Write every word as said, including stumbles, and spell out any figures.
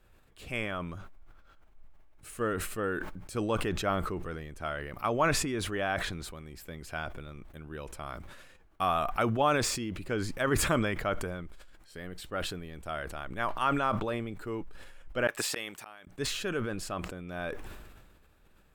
cam for for to look at John Cooper the entire game. I want to see his reactions when these things happen in, in real time. Uh, I want to see, because every time they cut to him, same expression the entire time. Now, I'm not blaming Coop, but at the same time, this should have been something that